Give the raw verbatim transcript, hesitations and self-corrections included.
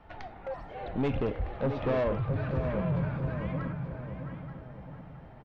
Make it. Let's go. Let's go.